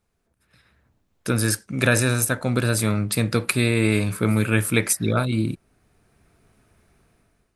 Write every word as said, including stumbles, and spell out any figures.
Entonces, gracias a esta conversación, siento que fue muy reflexiva y